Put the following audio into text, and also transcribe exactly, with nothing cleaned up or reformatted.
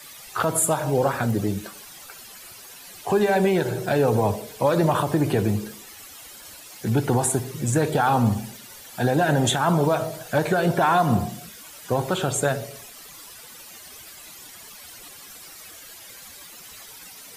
خد صاحبه وراح عند بنته. خد يا امير. ايوه يا بابا. اقعدي مع خطيبك يا بنت. البنت بصت، ازيك يا عمو؟ قال لا انا مش عمو بقى. قالت له انت عمو. تلتاشر سنة.